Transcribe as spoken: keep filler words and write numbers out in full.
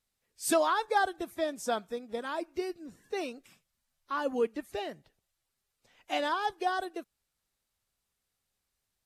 So I've got to defend something that I didn't think I would defend. And I've got to defend